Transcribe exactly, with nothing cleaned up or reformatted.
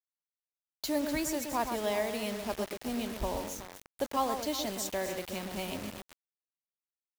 To increase his popularity in public opinion polls, the politicians started a campaign.